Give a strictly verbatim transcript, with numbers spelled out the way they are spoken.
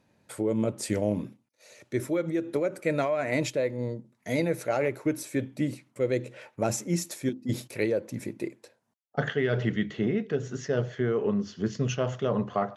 Formation. Bevor wir dort genauer einsteigen, eine Frage kurz für dich vorweg. Was ist für dich Kreativität? Kreativität, das ist ja für uns Wissenschaftler und Praktiker